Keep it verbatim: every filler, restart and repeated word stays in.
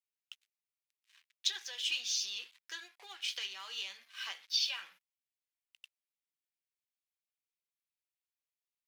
这则讯息跟过去的谣言很像。